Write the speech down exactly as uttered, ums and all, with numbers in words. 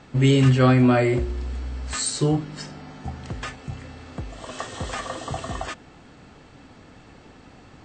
be enjoying my soup.